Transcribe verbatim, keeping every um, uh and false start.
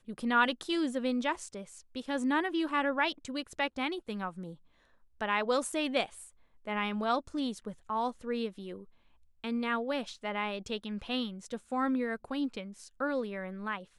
You cannot accuse of injustice, because none of you had a right to expect anything of me. But I will say this, that I am well pleased with all three of you, and now wish that I had taken pains to form your acquaintance earlier in life.